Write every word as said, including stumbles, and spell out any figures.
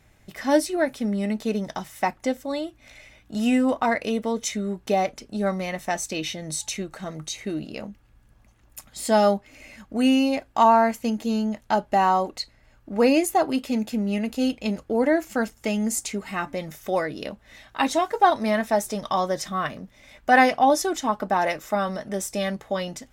Because you are communicating effectively, you are able to get your manifestations to come to you. So we are thinking about ways that we can communicate in order for things to happen for you. I talk about manifesting all the time, but I also talk about it from the standpoint